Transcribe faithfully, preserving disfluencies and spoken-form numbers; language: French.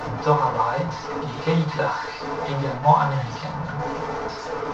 Dora Bright et Kelly Clark, également américaines.